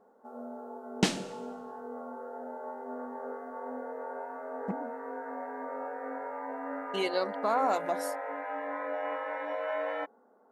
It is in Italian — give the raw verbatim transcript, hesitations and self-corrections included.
In realtà abbas